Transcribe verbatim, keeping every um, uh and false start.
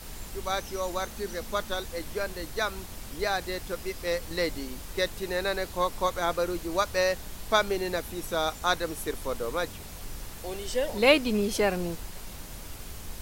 tubaki o wartirde potal e jonde jam yaade to ɓiɓɓe leydi. Kettinenane ko hokkoɓe habaruji woɓɓe pammini Nafisa Adam Sirfodo majju. Leydi Niger ni